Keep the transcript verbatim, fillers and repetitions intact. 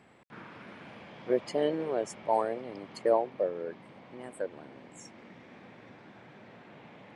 Rutten was born in Tilburg, Netherlands.